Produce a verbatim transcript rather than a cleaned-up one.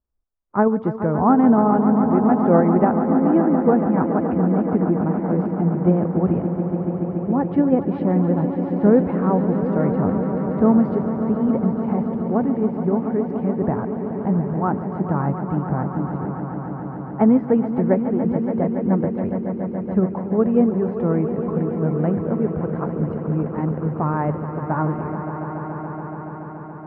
I would just go on and on with my story without really working out what connected with my host and their audience. What Juliet is sharing with us is so powerful for storytelling to almost just seed and test what it is your host cares about and wants to dive deeper into. And this leads directly into step number three, to accordion your stories according to the length of your podcast interview and provide value.